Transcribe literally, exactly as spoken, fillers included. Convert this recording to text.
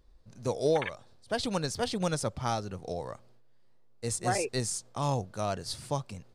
the aura, especially when especially when it's a positive aura. It's it's, right. it's oh god, it's fucking